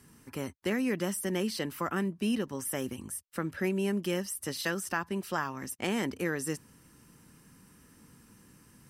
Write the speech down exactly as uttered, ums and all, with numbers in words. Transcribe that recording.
They're your destination for unbeatable savings, from premium gifts to show-stopping flowers and irresistible